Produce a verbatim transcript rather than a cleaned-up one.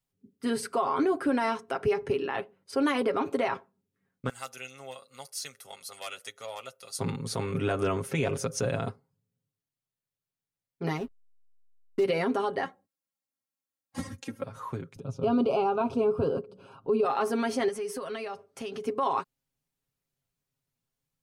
du ska nog kunna äta p-piller. Så nej, det var inte det. Men hade du nå- något symptom som var lite galet då? Som, som ledde dem fel så att säga? Nej. Det är det jag inte hade. Gud vad sjukt alltså. Ja men det är verkligen sjukt. Och jag, alltså man känner sig så när jag tänker tillbaka.